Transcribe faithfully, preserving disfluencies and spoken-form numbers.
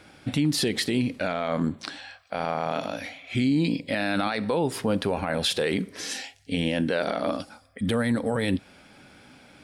nineteen sixty, um, uh, he and I both went to Ohio State, and uh, during orientation,